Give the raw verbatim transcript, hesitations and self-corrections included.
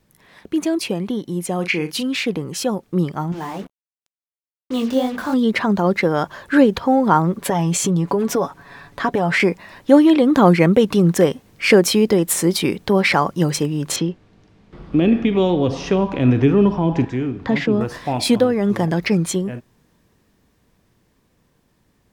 并将权力移交至军事领袖敏昂莱。缅甸抗议倡导者瑞通昂在悉尼工作，他表示，由于领导人被定罪，社区对此举多少有些预期。他说，许多人感到震惊。